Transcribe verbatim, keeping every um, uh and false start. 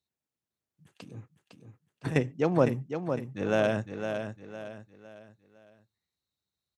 Kiểu kiểu giống mình, giống mình, vậy là vậy là vậy là vậy là vậy là